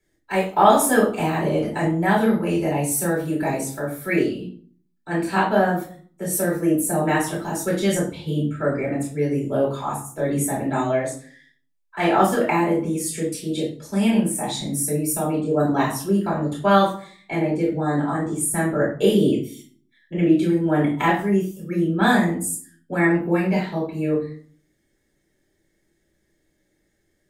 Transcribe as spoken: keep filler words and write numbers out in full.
I also added another way that I serve you guys for free on top of the Serve Lead Sell Masterclass, which is a paid program. It's really low cost, thirty-seven dollars. I also added these strategic planning sessions. So you saw me do one last week on the twelfth, and I did one on December eighth. I'm going to be doing one every three months where I'm going to help you